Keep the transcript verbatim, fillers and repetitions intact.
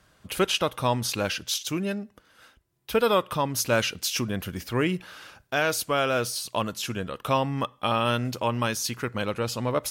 twitch.com slash it's Julian, twitter.com slash it's Julian23, as well as on it's Julian dot com and on my secret mail address on my website.